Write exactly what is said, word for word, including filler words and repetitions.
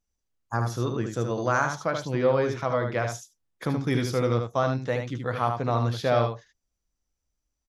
Absolutely. So the last question, we always have our guests complete a sort of a fun thank you for hopping on the show.